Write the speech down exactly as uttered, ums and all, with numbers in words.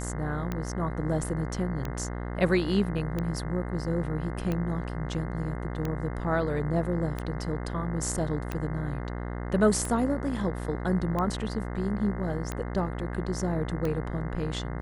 Max now was not the less in attendance. Every evening when his work was over, he came knocking gently at the door of the parlor and never left until Tom was settled for the night. The most silently helpful, undemonstrative being he was that doctor could desire to wait upon patients.